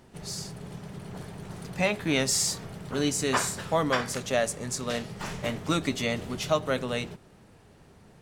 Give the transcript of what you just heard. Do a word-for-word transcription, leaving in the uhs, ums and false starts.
The pancreas releases hormones such as insulin and glucagon, which help regulate